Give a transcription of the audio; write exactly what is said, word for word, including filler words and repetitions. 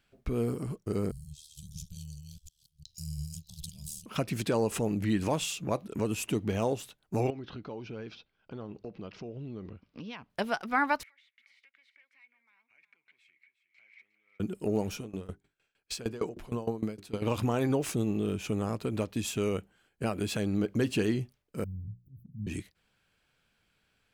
Uh, uh, gaat hij vertellen van wie het was, wat, wat het stuk behelst, waarom hij het gekozen heeft en dan op naar het volgende nummer. Ja, maar wat voor stukken speelt hij normaal? Hij speelt klassiek. Hij heeft een, onlangs een uh, cd opgenomen met uh, Rachmaninov, een uh, sonate. Dat is, uh, ja, dat zijn métier uh, muziek.